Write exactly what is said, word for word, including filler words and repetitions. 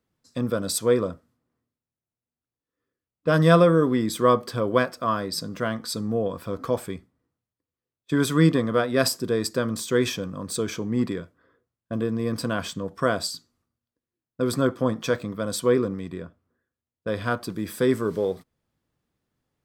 in Venezuela. Daniela Ruiz rubbed her wet eyes and drank some more of her coffee. She was reading about yesterday's demonstration on social media and in the international press. There was no point checking Venezuelan media. They had to be favorable